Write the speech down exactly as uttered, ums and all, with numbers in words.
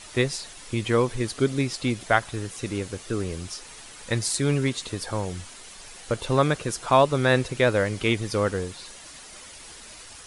This, he drove his goodly steeds back to the city of the Pylians, and soon reached his home. But Telemachus called the men together and gave his orders.